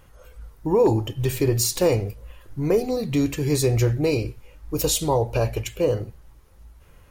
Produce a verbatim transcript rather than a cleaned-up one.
Roode defeated Sting, mainly due to his injured knee, with a small package pin.